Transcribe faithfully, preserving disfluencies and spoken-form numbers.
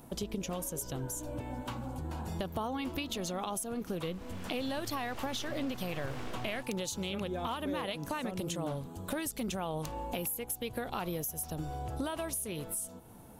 control systems. The following features are also included: a low tire pressure indicator, air conditioning with automatic climate control, cruise control, a six-speaker audio system, leather seats,